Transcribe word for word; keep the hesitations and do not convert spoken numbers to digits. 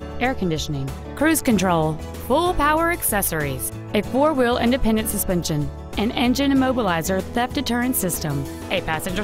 air conditioning, cruise control, full power accessories, a four-wheel independent suspension, an engine immobilizer theft deterrent system, a passenger